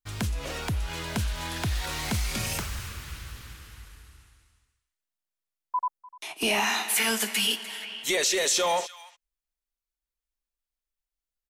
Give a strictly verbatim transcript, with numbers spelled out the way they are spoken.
Yeah, feel the beat. Yes, yes, y'all.